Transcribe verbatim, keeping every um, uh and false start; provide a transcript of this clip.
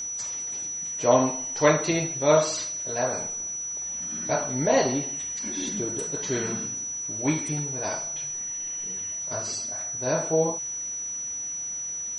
John twenty, verse eleven. But Mary stood at the tomb, weeping without. As therefore